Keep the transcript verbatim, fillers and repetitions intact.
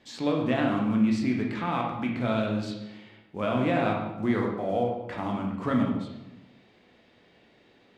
slow down when you see the cop because, well, yeah, we are all common criminals.